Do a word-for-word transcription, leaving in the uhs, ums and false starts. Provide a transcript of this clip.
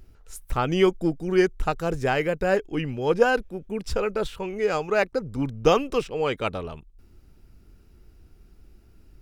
স্থানীয় কুকুরের থাকার জায়গাটায় ওই মজার কুকুরছানাটার সঙ্গে আমরা একটা দুর্দান্ত সময় কাটালাম।